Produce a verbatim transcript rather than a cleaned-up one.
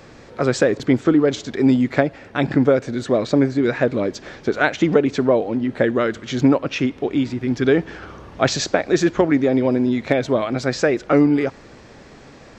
As I say, it's been fully registered in the U K and converted as well, something to do with the headlights. So it's actually ready to roll on U K roads, which is not a cheap or easy thing to do. I suspect this is probably the only one in the U K as well. And as I say, it's only